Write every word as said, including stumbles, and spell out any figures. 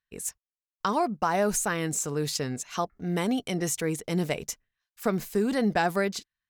Our bioscience solutions help many industries innovate, from food and beverage